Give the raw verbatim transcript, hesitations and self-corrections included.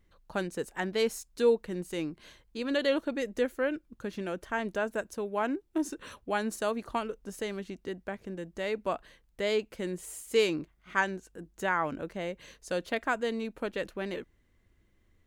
concerts, and they still can sing, even though they look a bit different, because you know time does that to one oneself. You can't look the same as you did back in the day, but they can sing hands down. Okay, so check out their new project when it